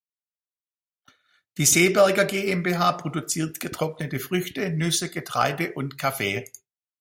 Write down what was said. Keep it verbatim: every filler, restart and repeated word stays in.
Die Seeberger GmbH produziert getrocknete Früchte, Nüsse, Getreide und Kaffee.